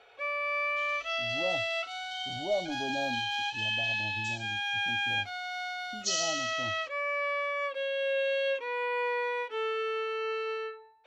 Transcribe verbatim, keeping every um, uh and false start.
Vois, vois mon bonhomme, s'écria Barbe en riant de tout son cœur. Tu verras l'enfant.